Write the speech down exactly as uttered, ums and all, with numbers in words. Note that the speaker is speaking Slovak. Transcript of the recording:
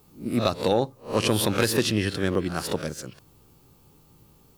iba to, o čom som presvedčený, že to viem robiť na sto percent.